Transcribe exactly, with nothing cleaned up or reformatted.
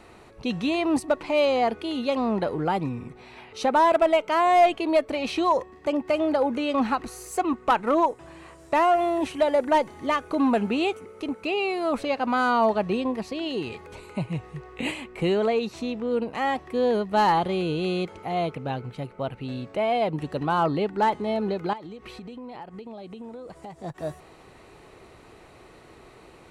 Ki games bapher ki yang da ulan. Syabar balekai ki mia tresyu teng-teng da uding hap sempat ru. Tang sudah leblat lakum banbit kin keu saya kamau kading kasit. Kulai sibun aku barit eh kebang syak por pi tem jukan mau leblat nem leblat lip siding ne arding liding ru.